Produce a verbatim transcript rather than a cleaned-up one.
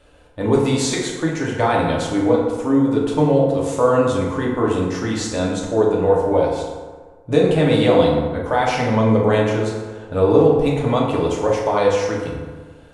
And with these six creatures guiding us, we went through the tumult of ferns and creepers and tree stems toward the northwest. Then came a yelling, a crashing among the branches, and a little pink homunculus rushed by us shrieking.